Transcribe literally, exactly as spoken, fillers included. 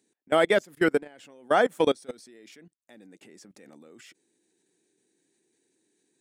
Now, I guess if you're the National Rifle Association, and in the case of Dana Loesch,